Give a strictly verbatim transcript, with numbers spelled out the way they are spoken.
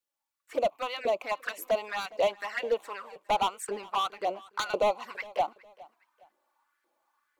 Till att börja med kan jag trösta dig med att jag inte heller får ihop balansen i vardagen alla dagar i veckan.